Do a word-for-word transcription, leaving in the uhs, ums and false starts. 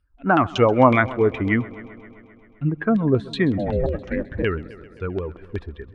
Now, sir, one last word to you." And the Colonel assumed his military appearance so well befitted him.